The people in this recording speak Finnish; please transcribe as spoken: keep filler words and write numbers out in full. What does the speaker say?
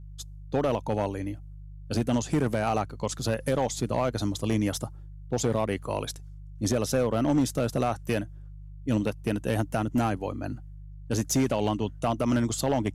Todella kova linja. Ja siitä nousi hirveä äläkkä, koska se erosi siitä aikaisemmasta linjasta tosi radikaalisti. Niin siellä seuraajan omistajista lähtien ilmoitettiin, että eihän tämä nyt näin voi mennä. Ja sitten siitä ollaan tullut, tämä on tämmöinen niin kuin salonki